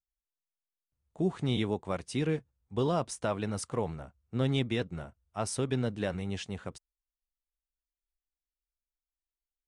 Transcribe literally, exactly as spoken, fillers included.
Кухня его квартиры была обставлена скромно, но не бедно, особенно для нынешних обстоятельств.